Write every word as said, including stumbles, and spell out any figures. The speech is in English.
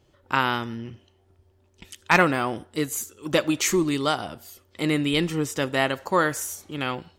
um, I don't know, it's that we truly love. And in the interest of that, of course, you know,